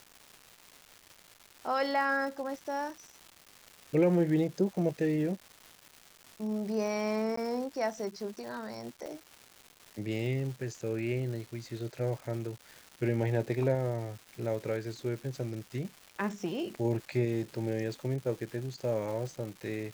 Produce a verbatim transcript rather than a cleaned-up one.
Hola, ¿cómo estás? Hola, muy bien. ¿Y tú? ¿Cómo te ha ido? Mm, Bien, ¿qué has hecho últimamente? Bien, pues todo bien, ahí juicioso trabajando. Pero imagínate que la, la otra vez estuve pensando en ti, ¿Ah, sí? porque tú me habías comentado que te gustaba bastante